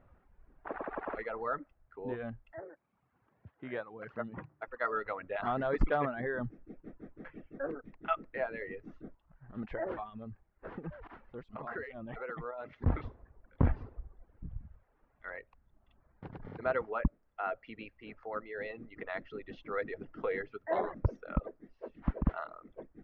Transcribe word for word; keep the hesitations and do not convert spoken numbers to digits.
Oh, you got a worm? Cool. Yeah. He got away from me. I forgot we were going down. Oh, no, he's coming. I hear him. Oh, yeah, there he is. I'm going to try to bomb him. There's some oh, great. Down there. I better run. Alright. No matter what uh, PvP form you're in, you can actually destroy the other players with bombs, so... Um,